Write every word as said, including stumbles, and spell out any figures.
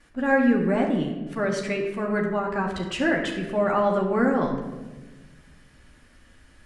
But are you ready for a straightforward walk off to church before all the world?